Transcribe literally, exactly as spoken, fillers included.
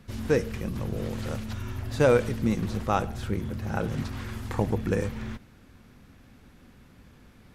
thick in the water. So it means about three battalions, probably